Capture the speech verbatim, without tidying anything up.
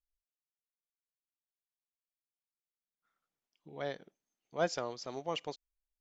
Ouais, ouais, c'est un, c'est un bon point, je pense.